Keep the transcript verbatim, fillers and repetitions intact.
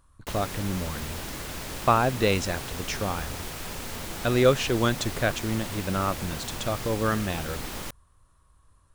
o'clock in the morning, five days after the trial, Alyosha went to Katerina Ivanovna's to talk over a matter